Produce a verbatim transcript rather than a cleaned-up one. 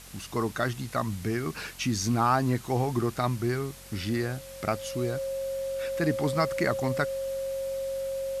skoro každý tam byl, či zná někoho, kdo tam byl, žije, pracuje. Tedy poznatky a kontakty